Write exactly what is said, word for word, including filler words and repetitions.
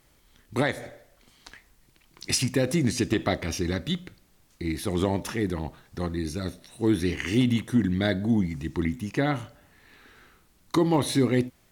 Bref, si Tati ne s'était pas cassé la pipe, et sans entrer dans, dans les affreuses et ridicules magouilles des politicards, comment serait